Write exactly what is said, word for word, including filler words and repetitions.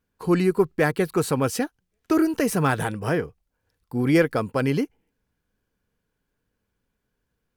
खोलिएको प्याकेजको समस्या तुरुन्तै समाधान भयो। कुरियर कम्पनीले